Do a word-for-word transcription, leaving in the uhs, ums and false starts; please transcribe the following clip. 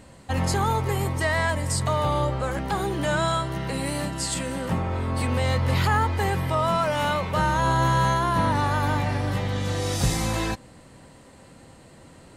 Told me that it's over, I know it's true. You made me happy for a while.